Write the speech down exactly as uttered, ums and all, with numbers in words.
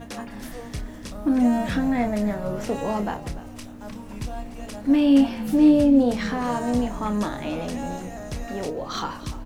ข้างในมันยังรู้สึกว่าแบบไม่ไม่มีค่าไม่มีความหมายอะไรอยู่อะค่ะ